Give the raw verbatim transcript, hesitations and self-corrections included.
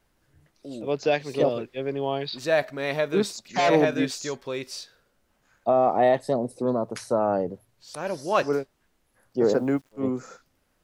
How about Zach McKelvey? Do you have any wires? Zach, may I have those? May I have those steel plates? Uh, I accidentally threw them out the side. Side of what? It's a new move.